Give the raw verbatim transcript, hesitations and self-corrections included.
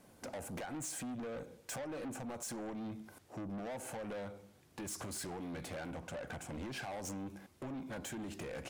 auf ganz viele tolle Informationen, humorvolle Diskussionen mit Herrn Doktor Eckhard von Hirschhausen und natürlich der Erklärung